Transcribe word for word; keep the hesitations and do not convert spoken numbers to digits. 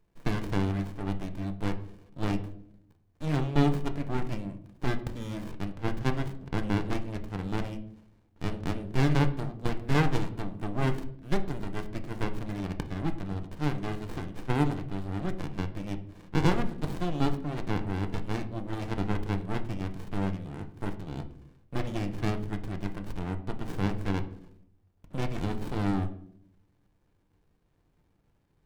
fanboys for what they do, but, like, you know, most of the people working third keys and third limits are not making a ton of money, and, and they're not the, like, they're the, the, the worst victims of this because that's somebody else that's with them all the time. There's a certain trauma that goes along with it. But the, but that was the whole most part of that role that I don't really have a work on working at the store anymore, first of all. Maybe getting transferred to a different store, but the store, maybe also